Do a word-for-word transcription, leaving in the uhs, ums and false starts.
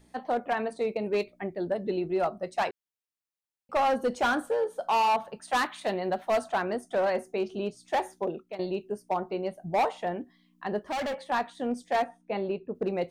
third trimester, you can wait until the delivery of the child. Because the chances of extraction in the first trimester, especially stressful, can lead to spontaneous abortion, and the third extraction stress can lead to premature